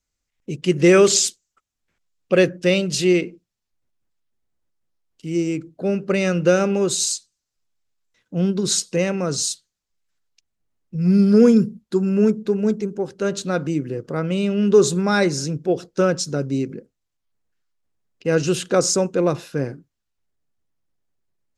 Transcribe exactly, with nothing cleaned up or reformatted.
e que Deus pretende que compreendamos um dos temas muito, muito, muito importantes na Bíblia. Para mim, um dos mais importantes da Bíblia, que é a justificação pela fé.